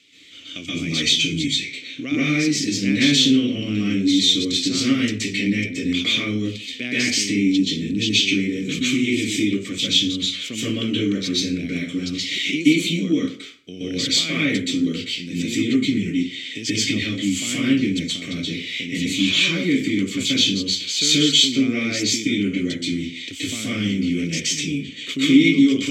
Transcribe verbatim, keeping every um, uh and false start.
of Maestro Music. Rise is a national online resource designed to connect and empower backstage and administrative and creative theater professionals from underrepresented backgrounds. If you work or aspire to work in the theater community, this can help you find your next project. And if you hire theater professionals, search the Rise Theater Directory to find your next team. Create your